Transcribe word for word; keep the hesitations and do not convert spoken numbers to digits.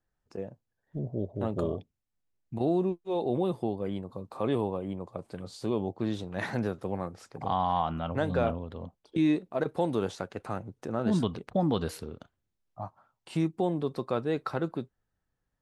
て、ほうほうほうなんか、ほボールは重い方がいいのか軽い方がいいのかっていうのはすごい僕自身悩んでたところなんですけう。ど、ああ、なるほど、なるなんか、ほど。きゅう、あれポンドでしたっけ単位って何でポンドで、したっけ？ポンドです。あ、きゅうポンドとかで軽く